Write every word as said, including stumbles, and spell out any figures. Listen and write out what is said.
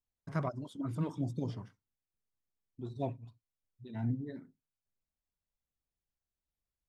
بعد موسم ألفين وخمستاشر. بالظبط. يعني هي